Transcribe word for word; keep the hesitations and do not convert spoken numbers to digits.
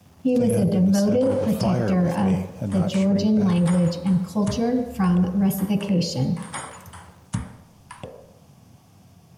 He was a devoted protector of the Georgian language and culture from Russification.